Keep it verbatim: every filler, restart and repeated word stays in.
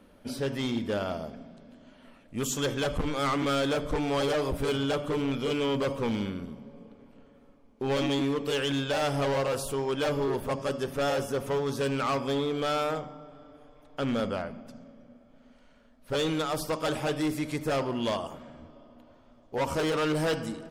سديدا يصلح لكم أعمالكم ويغفر لكم ذنوبكم ومن يطع الله ورسوله فقد فاز فوزا عظيما. أما بعد، فإن أصدق الحديث كتاب الله، وخير الهدي